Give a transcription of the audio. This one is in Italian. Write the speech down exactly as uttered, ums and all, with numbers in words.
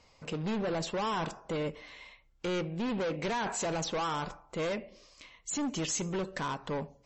che vive la sua arte e vive grazie alla sua arte, sentirsi bloccato.